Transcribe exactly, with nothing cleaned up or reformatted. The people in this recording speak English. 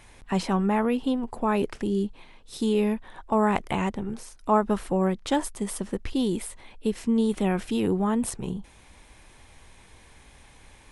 I shall marry him quietly here or at Adams, or before a justice of the peace, if neither of you wants me.